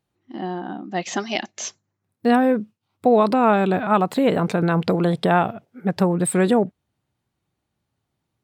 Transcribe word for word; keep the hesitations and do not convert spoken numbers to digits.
eh, verksamhet. Vi har ju båda, eller alla tre egentligen, nämnt olika metoder för att jobba.